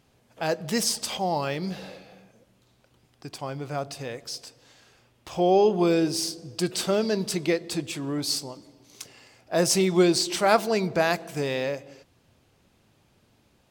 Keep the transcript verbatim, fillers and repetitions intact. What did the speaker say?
At this time, the time of our text, Paul was determined to get to Jerusalem. As he was traveling back there,